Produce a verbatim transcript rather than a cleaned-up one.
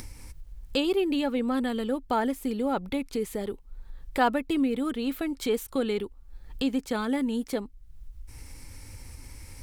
Air India విమానాలలో పాలసీలు update చేసారు, కాబట్టి మీరు రీఫండ్ చేసుకోలేరు. ఇది చాలా నీచం.